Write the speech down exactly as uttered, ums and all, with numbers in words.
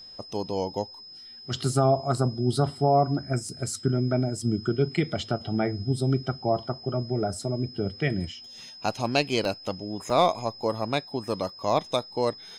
dolgok. Most ez a, az a búzafarm, ez, ez különben ez működőképes? Tehát ha meghúzom itt a kart, akkor abból lesz valami történés? Hát ha megérett a búza, akkor ha meghúzod a kart, akkor